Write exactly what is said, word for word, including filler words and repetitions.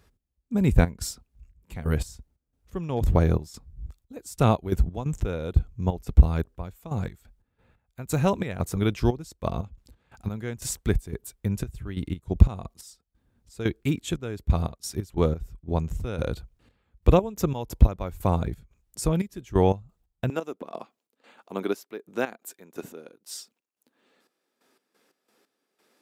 Many thanks, Cerys, from North Wales. Let's start with one third multiplied by five. And to help me out, I'm going to draw this bar and I'm going to split it into three equal parts. So each of those parts is worth one third. But I want to multiply by five, so I need to draw another bar. And I'm going to split that into thirds.